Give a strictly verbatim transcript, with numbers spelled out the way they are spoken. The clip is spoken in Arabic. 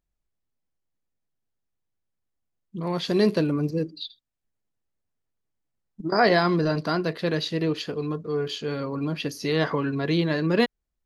هو عشان انت اللي ما نزلتش. لا يا عم، ده انت عندك شارع شيري والش... والمب... والش... والممشى السياح والمارينا المارينا